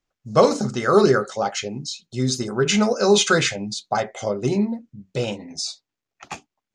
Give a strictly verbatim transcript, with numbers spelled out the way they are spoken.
Both of the earlier collections use the original illustrations by Pauline Baynes.